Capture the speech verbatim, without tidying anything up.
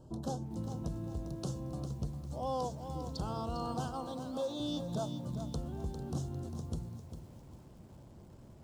Oh, turn around and make up.